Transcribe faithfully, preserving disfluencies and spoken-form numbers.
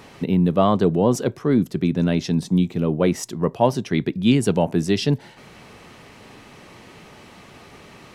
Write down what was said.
in Nevada was approved to be the nation's nuclear waste repository, but years of opposition